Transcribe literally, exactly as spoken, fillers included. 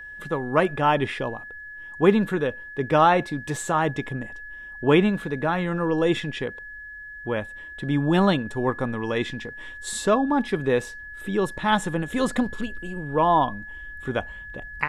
for the right guy to show up, waiting for the, the guy to decide to commit, waiting for the guy you're in a relationship with to be willing to work on the relationship. So much of this feels passive, and it feels completely wrong for the, the